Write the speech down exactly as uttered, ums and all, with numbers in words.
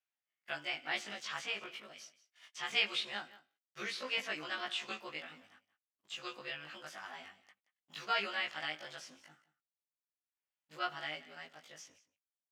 그런데 말씀을 자세히 볼 필요가 있어요. 자세히 보시면 물속에서 요나가 죽을 고비를 합니다. 죽을 고비를 한 것을 알아야 합니다. 누가 요나를 바다에 던졌습니까? 누가 바다에 요나를 빠뜨렸습니까?